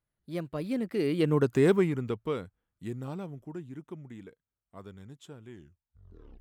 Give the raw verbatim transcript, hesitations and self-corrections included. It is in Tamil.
என் பையனுக்கு என்னோட தேவை இருந்தப்ப என்னால அவன் கூட இருக்க முடியல, அத நெனச்சாலே